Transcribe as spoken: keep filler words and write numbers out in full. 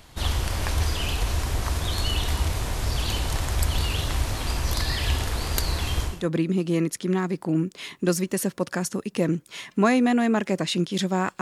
Dobrým hygienickým návykům dozvíte se v podcastu I K E M. Moje jméno je Markéta Šinkýřová